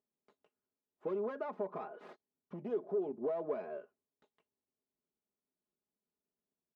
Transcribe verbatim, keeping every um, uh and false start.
For the weather forecast, today cold well well.